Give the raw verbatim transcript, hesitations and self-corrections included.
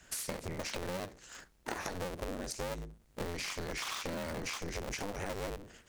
في المشروعات حجم الناس ليه مش مش مش مش مش امر هادي.